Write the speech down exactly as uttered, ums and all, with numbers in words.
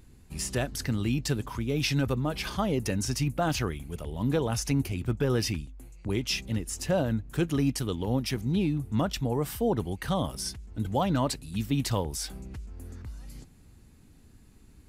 These steps can lead to the creation of a much higher density battery with a longer lasting capability, which, in its turn, could lead to the launch of new, much more affordable cars. And why not e V TOLs?